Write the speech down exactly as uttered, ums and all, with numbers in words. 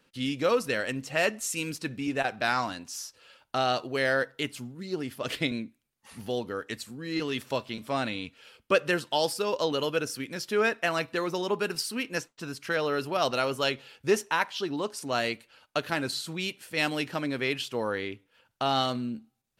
he goes there. And Ted seems to be that balance uh, where it's really fucking vulgar. It's really fucking funny. But there's also a little bit of sweetness to it. And like there was a little bit of sweetness to this trailer as well that I was like, this actually looks like a kind of sweet family coming of age story. Um,